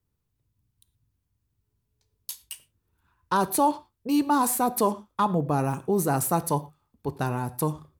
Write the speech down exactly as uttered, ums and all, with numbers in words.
Atọ n'ime asatọ amụbara ụzọ asatọ pụtara atọ.